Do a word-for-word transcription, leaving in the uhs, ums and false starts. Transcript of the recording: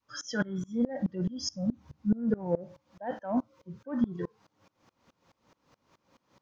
sur les îles de Luçon, Mindoro, Batan et Polillo.